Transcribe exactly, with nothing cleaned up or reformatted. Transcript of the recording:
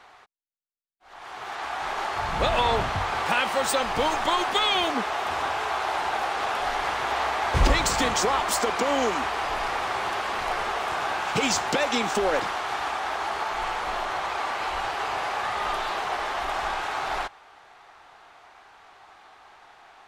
Uh-oh. Time for some boom, boom, boom. Kingston drops the boom. He's begging for it.